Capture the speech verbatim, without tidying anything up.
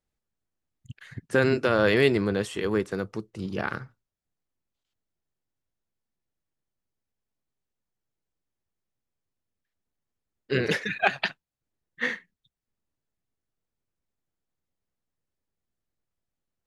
真的，因为你们的学位真的不低呀。嗯，